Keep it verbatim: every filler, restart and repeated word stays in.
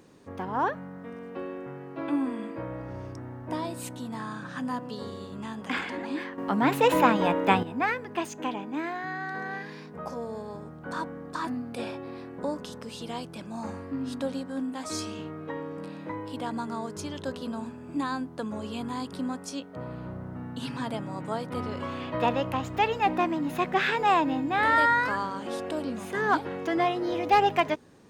た？うん、大好きな花火なんだけどね。おませさんやったんやな、昔からな。こうパッパって大きく開いても一人分だし、火玉が落ちる時の何とも言えない気持ち、今でも覚えてる。誰か一人のために咲く花やねんな。誰か一人のため？そう、隣にいる誰かと